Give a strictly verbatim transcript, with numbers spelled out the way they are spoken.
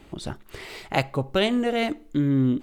Ecco, prendere mh,